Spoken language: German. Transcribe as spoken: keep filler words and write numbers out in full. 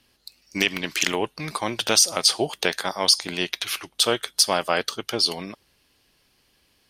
Neben dem Piloten konnte das als Hochdecker ausgelegte Flugzeug zwei weitere Personen